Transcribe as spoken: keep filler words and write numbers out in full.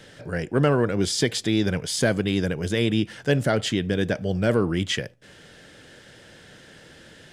right? Remember when it was sixty, then it was seventy, then it was eighty, then Fauci admitted that we'll never reach it.